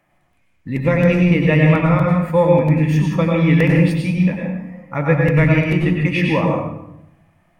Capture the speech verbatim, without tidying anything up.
Les variétés d'aymara forment une sous-famille linguistique avec les variétés de quechua.